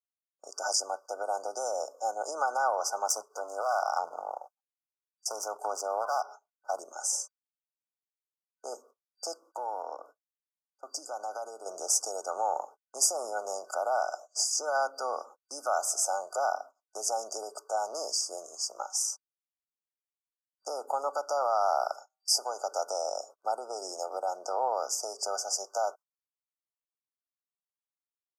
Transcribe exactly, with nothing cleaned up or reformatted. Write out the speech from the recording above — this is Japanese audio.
えっと、始まったブランドで、あの、今なおサマソットには、あの、製造工場があります。で、結構、時が流れるんですけれども、にせんよねんからスチュアート・リバースさんがデザインディレクターに就任します。で、この方はすごい方で、マルベリーのブランドを成長させた